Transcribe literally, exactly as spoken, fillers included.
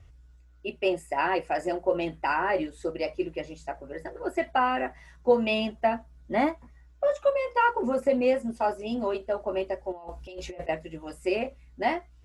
e pensar e fazer um comentário sobre aquilo que a gente está conversando, você para, comenta, né? Pode comentar com você mesmo, sozinho, ou então comenta com quem estiver perto de você, né?